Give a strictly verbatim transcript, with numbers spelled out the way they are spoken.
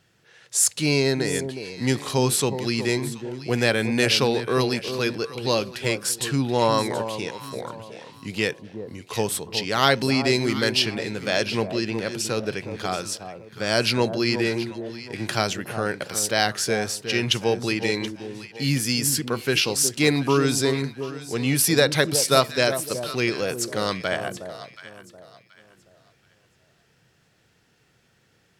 skin and mucosal bleeding when that initial early platelet plug takes too long or can't form. You get mucosal G I bleeding. We mentioned in the vaginal bleeding episode that it can cause vaginal bleeding. It can cause recurrent epistaxis, gingival bleeding, easy superficial skin bruising. When you see that type of stuff, that's the platelets gone bad.